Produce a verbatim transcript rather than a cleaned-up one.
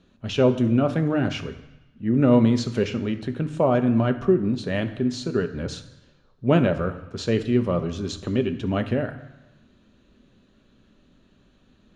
I shall do nothing rashly. You know me sufficiently to confide in my prudence and considerateness whenever the safety of others is committed to my care.